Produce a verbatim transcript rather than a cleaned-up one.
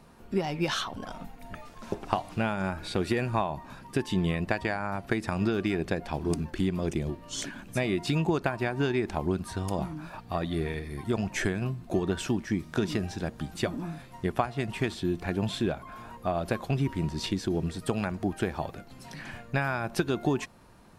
越来越好呢？好，那首先哈，这几年大家非常热烈的在讨论 P M 二点五， 那也经过大家热烈讨论之后啊，啊、呃、也用全国的数据各县市来比较，也发现确实台中市啊，啊、呃、在空气品质其实我们是中南部最好的。那这个过去